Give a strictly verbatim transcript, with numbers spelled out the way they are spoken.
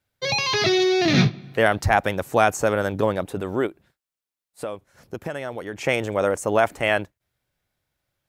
There I'm tapping the flat seven and then going up to the root. So depending on what you're changing, whether it's the left hand